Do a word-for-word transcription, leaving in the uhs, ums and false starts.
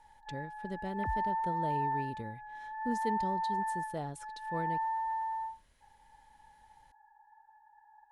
for the benefit of the lay reader, whose indulgence is asked for an